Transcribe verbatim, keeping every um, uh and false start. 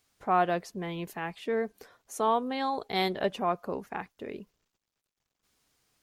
products manufacturer, sawmill, and a charcoal factory.